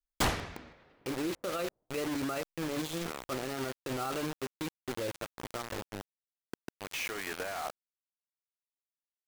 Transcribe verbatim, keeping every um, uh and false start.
In Österreich werden die meisten Menschen von einer nationalen Betriebsgesellschaft unterhalten. I'll show you that.